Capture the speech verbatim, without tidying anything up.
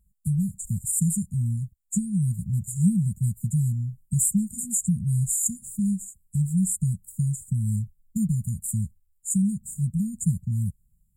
The watch makes pleasant air, jewelry that makes you look like the day, and sneakers and streetwear so fresh, every step feels free. Uber gets it. So look for Blue Check Mark.